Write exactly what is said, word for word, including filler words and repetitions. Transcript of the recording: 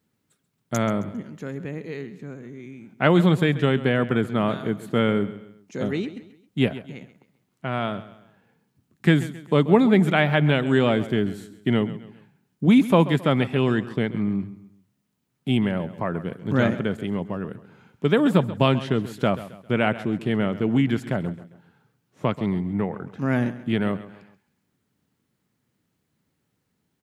Um, you know, Joy Bear. Joy. I always want to say Joy Bear, but it's not. It's the Joy uh, Reid. Yeah. Because uh, like one of the things that I had not realized is, you know, we focused on the Hillary Clinton email part of it, the right. John Podesta email part of it, but there was a bunch of stuff that actually came out that we just kind of fucking ignored. Right. You know.